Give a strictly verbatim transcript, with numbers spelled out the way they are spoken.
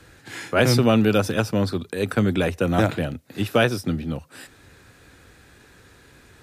Weißt ähm, du, wann wir das erste Mal uns... Können wir gleich danach ja. klären. Ich weiß es nämlich noch.